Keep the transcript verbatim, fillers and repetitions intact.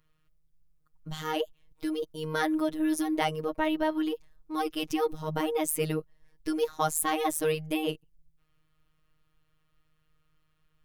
ভাই, তুমি ইমান গধুৰ ওজন দাঙিব পাৰিবা বুলি মই কেতিয়াও ভবাই নাছিলো! তুমি সঁচাই আচৰিত দেই!